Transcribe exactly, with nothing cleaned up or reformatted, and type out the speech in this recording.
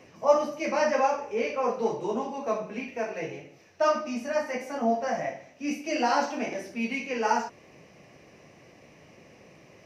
और उसके बाद जब आप एक और दो दोनों को कंप्लीट कर लेंगे तब तीसरा सेक्शन होता है कि इसके लास्ट में, एसपीडी के लास्ट